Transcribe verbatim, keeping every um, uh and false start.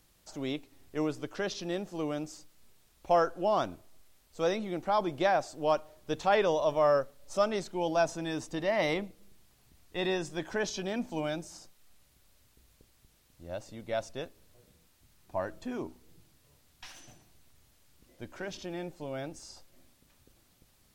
Last week, it was the Christian Influence Part one. So I think you can probably guess what the title of our Sunday school lesson is today. It is the Christian Influence, yes, you guessed it, Part two. The Christian Influence